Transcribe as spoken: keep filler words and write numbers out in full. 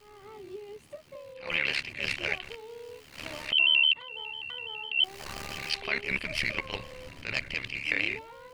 How realistic is that? It is quite inconceivable that activity here